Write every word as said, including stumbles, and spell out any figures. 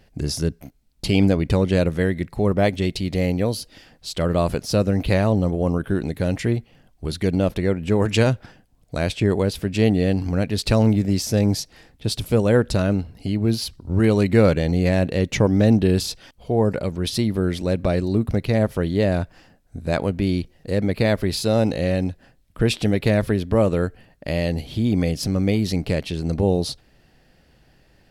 This is a team that we told you had a very good quarterback, J T Daniels. Started off at Southern Cal, number one recruit in the country. Was good enough to go to Georgia. Last year at West Virginia, and we're not just telling you these things just to fill airtime. He was really good, and he had a tremendous horde of receivers led by Luke McCaffrey. Yeah, that would be Ed McCaffrey's son and Christian McCaffrey's brother, and he made some amazing catches in the Bulls.